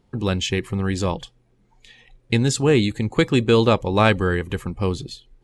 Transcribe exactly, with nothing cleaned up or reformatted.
blend shape from the result. In this way, you can quickly build up a library of different poses.